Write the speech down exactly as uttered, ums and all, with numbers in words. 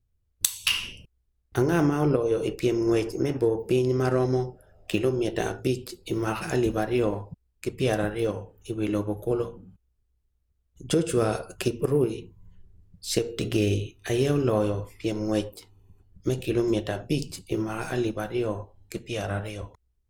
Ang'a ma oloyo i piem ng'wec me bor piny maromo kilomita abic i mwaka alip aryo ki pyera aryo i wi lobo kulo? Joshua Kiprui Cheptegei aye oloyo piem ng'wec me kilomita abic i mwaka alip aryo ki pyera aryo.